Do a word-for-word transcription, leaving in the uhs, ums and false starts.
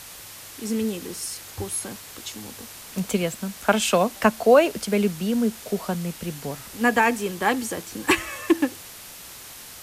изменились вкусы почему-то. Интересно. Хорошо. Какой у тебя любимый кухонный прибор? Надо один, да, обязательно?